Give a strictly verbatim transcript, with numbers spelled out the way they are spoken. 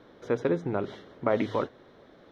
successor is null by default.